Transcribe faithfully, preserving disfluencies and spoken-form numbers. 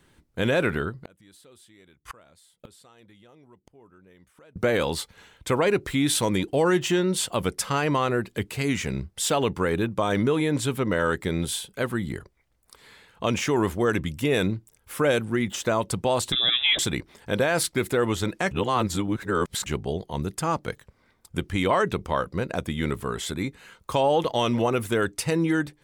An editor at the Associated Press assigned a young reporter named Fred Bales to write a piece on the origins of a time-honored occasion celebrated by millions of Americans every year. Unsure of where to begin, Fred reached out to Boston University and asked if there was an eligible on the topic. The P R department at the university called on one of their tenured